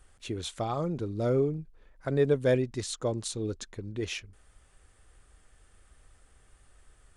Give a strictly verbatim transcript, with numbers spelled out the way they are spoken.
She was found alone and in a very disconsolate condition.